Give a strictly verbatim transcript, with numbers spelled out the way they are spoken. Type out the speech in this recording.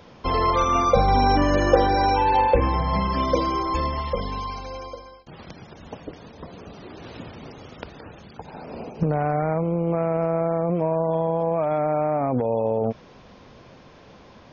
Nam